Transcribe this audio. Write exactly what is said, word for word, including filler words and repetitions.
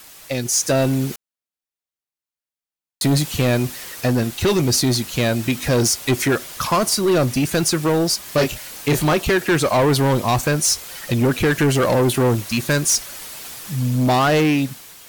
and stun as soon as you can, and then kill them as soon as you can, because if you're constantly on defensive rolls, like if my characters are always rolling offense and your characters are always rolling defense, my